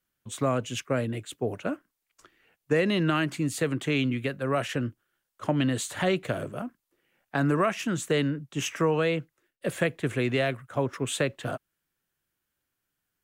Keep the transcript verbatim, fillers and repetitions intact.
world's largest grain exporter. Then in nineteen seventeen, you get the Russian communist takeover, and the Russians then destroy effectively the agricultural sector.